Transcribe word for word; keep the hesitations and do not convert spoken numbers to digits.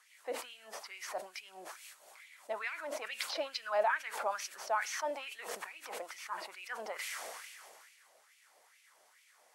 fifteens to seventeens. Now, we are going to see a big change in the weather, as I promised at the start. Sunday looks very different to Saturday, doesn't it?